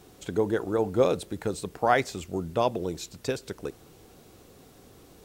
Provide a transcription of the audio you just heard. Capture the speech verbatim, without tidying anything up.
to go get real goods because the prices were doubling statistically.